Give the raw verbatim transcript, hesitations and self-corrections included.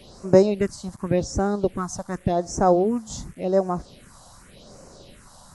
Também eu ainda estive conversando com a secretária de saúde, ela é uma